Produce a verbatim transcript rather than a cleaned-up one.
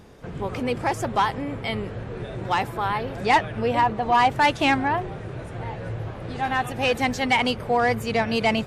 Well, can they press a button and Wi-Fi? Yep, we have the Wi-Fi camera. You don't have to pay attention to any cords. You don't need anything.